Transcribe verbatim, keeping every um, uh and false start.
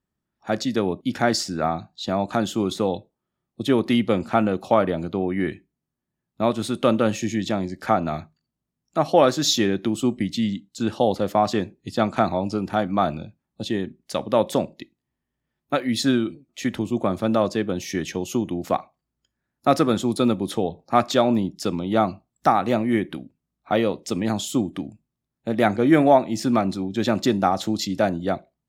还记得我一开始啊想要看书的时候，我记得我第一本看了快两个多月，然后就是断断续续这样一直看啊。那后来是写了读书笔记之后才发现，诶，这样看好像真的太慢了，而且找不到重点。那于是去图书馆翻到这本雪球速读法。那这本书真的不错，它教你怎么样大量阅读，还有怎么样速读。两个愿望一次满足，就像健达出奇蛋一样，